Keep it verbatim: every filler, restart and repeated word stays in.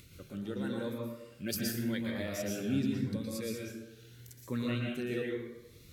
Pero con Jordan Love no es mi ritmo de carrera hacer lo mismo. Entonces, con la inter-